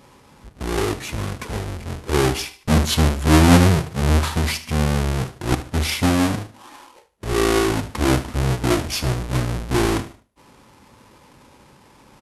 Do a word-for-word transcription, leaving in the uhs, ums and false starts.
actually told us. It's a very interesting episode, uh, talking about something that